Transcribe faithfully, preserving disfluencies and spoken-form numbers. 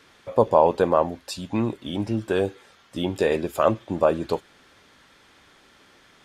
Der Körperbau der Mammutiden ähnelte dem der Elefanten, war jedoch